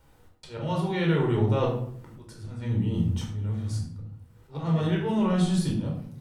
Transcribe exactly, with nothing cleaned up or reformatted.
영화 소개를 우리 오다 모트 선생님이 준비를 해주셨습니다. 한번 일본어로 해주실 수 있나요?